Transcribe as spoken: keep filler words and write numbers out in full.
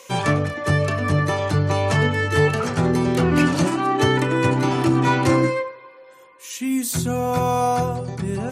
She saw